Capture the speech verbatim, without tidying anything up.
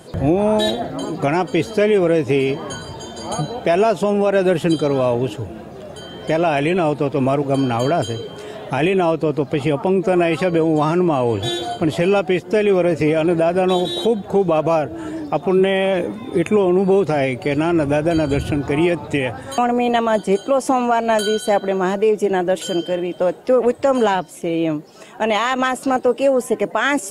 હું ઘણા પિસ્તાલીસ વર્ષથી પહેલાં સોમવારે દર્શન કરવા આવું છું. પહેલાં હાલીને આવતો હતો, મારું ગામ નાવડા છે, હાલીને આવતો હતો. પછી અપંગતાના હિસાબે હું વાહનમાં આવું છું. પણ છેલ્લા પિસ્તાલીસ વર્ષથી અને દાદાનો ખૂબ ખૂબ આભાર. આપણને એટલો અનુભવ થાય કે ના ના દાદાના દર્શન કરીએ જ તે. ત્રણ મહિનામાં જેટલો સોમવારના દિવસે આપણે મહાદેવજીના દર્શન કરવી તો ઉત્તમ લાભ છે એમ. અને આ માસમાં તો કેવું છે કે પાંચ